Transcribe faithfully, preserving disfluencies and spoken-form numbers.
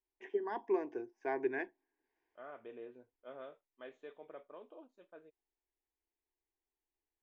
queimar a planta, sabe, né? Ah, beleza. Aham. Mas você compra pronto ou você faz em...